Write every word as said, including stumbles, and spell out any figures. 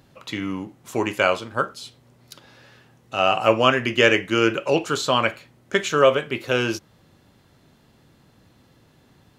up to forty thousand hertz. Uh, I wanted to get a good ultrasonic picture of it because